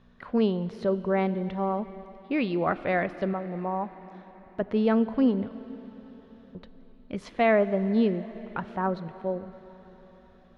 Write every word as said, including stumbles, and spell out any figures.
Queen, so grand and tall, here you are fairest among them all. But the young queen is fairer than you a thousandfold.